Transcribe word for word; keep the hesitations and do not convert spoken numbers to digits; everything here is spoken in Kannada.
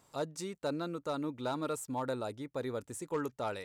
ಅಜ್ಜಿ ತನ್ನನ್ನು ತಾನು ಗ್ಲಾಮರಸ್ ಮಾಡೆಲ್ ಆಗಿ ಪರಿವರ್ತಿಸಿಕೊಳ್ಳುತ್ತಾಳೆ.